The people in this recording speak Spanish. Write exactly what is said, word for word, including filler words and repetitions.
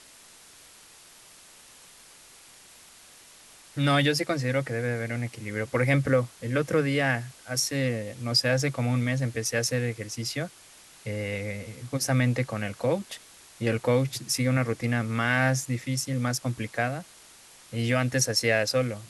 No, yo sí considero que debe de haber un equilibrio. Por ejemplo, el otro día, hace, no sé, hace como un mes empecé a hacer ejercicio eh, justamente con el coach y el coach sigue una rutina más difícil, más complicada y yo antes hacía solo.